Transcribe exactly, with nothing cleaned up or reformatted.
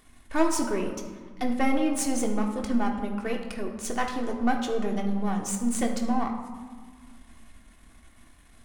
Charles agreed, and Fanny and Susan muffled him up in a great coat so that he looked much older than he was, and sent him off.